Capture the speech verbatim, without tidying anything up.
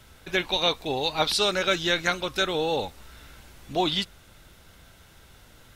될 것 같고, 앞서 내가 이야기한 것대로 뭐 이